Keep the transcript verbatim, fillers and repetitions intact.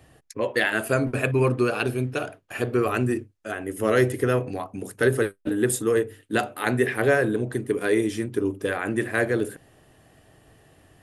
أه، يعني انا فاهم، بحب برضو، عارف انت، بحب يبقى عندي يعني فرايتي كده مع- مختلفه لللبس، اللي هو ايه، لا عندي الحاجه اللي ممكن تبقى ايه جنتل وبتاع، عندي الحاجه اللي